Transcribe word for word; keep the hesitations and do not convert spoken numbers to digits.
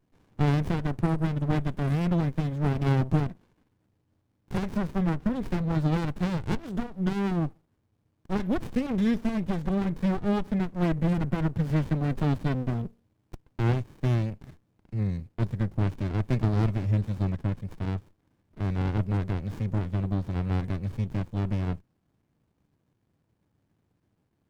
uh, inside their program and the way that they're handling things right now. But Texas, from a recruiting standpoint, is a lot of talent. I just don't know. Like, which team do you think is going to ultimately be in a better position when it's all said and done? I think, hmm, that's a good question. I think a lot of it hinges on the coaching staff. And uh, I've not gotten to see Brent Venables, and I've not gotten to see Jeff Lebby.